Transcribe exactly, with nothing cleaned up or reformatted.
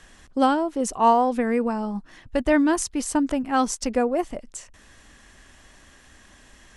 Love is all very well, but there must be something else to go with it.